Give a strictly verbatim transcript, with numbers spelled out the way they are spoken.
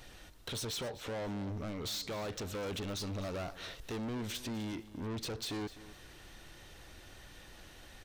because they swapped from I think it was Sky to Virgin or something like that, they moved the router to